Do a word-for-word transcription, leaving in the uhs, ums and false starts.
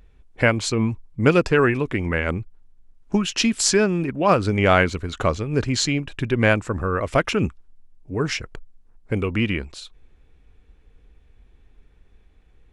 handsome, military-looking man, whose chief sin it was in the eyes of his cousin that he seemed to demand from her affection, worship, and obedience.